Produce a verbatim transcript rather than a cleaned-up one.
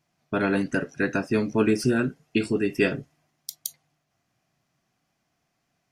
para la interpretación policial y judicial.